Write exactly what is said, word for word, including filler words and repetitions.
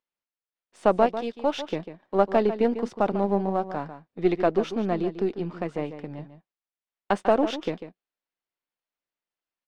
Собаки и кошки лакали пенку с парного молока, великодушно налитую им хозяйками. А старушки